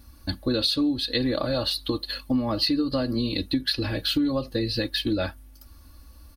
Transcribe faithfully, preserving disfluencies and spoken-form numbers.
Kuidas show's eri ajastud omavahel siduda nii, et üks läheks sujuvalt teiseks üle?